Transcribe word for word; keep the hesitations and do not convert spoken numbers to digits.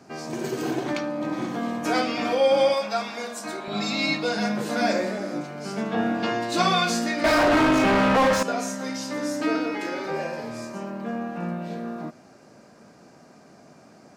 Dann nur damit du Liebe empfängst. Durch die Nacht ist das Licht des Glückes.